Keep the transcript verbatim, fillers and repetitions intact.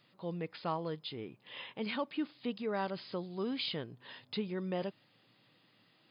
mixology and help you figure out a solution to your medical